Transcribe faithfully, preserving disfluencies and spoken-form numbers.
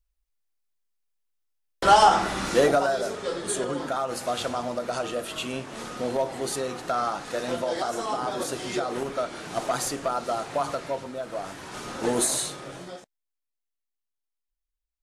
E aí galera, eu sou o Rui Carlos, faixa marrom da Garra Jeff Team. Convoco você aí que está querendo voltar a lutar, você que já luta, a participar da quarta Copa Me Aguarda. Os